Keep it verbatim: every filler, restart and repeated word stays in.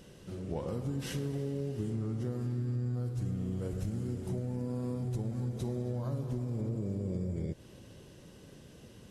وأبشروا بالجنة التي كنتم توعدون